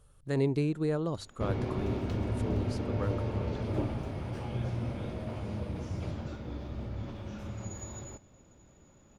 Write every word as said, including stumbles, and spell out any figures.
Then indeed we are lost, cried the Queen, in the fullness of a broken heart.